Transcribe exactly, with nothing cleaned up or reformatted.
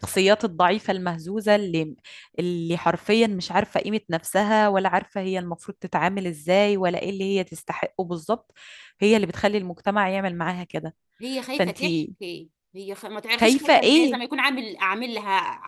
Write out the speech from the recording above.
الشخصيات الضعيفة المهزوزة اللي اللي حرفيا مش عارفة قيمة نفسها، ولا عارفة هي المفروض تتعامل ازاي، ولا ايه اللي هي تستحقه بالظبط. هي اللي بتخلي المجتمع يعمل معاها كده. هي خايفة فانتي تحكي، هي خ... ما تعرفيش خايفة خايفة من ايه؟ ايه؟ لما يكون عامل عامل لها